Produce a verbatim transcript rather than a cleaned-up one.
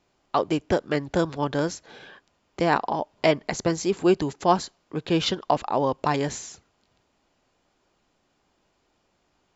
outdated mental models they are all an expensive way to force recognition of our biases